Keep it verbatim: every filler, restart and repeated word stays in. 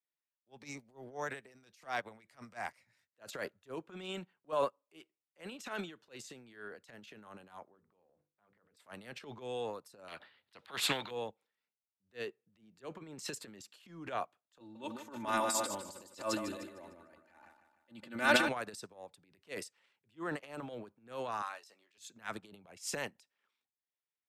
will be rewarded in the tribe when we come back. That's right. Dopamine. Well, it, anytime you're placing your attention on an outward goal, I don't care if it's a financial goal, it's a, it's a personal goal, the, the dopamine system is queued up to look, look for milestones that tell you that you're on the right path. And you can imagine why this evolved to be the case. If you were an animal with no eyes and you're just navigating by scent,